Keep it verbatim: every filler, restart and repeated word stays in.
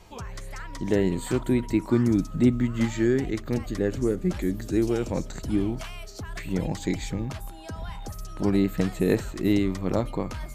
Il a surtout été connu au début du jeu et quand il a joué avec Xewer en trio, puis en section pour les F N C S et voilà quoi.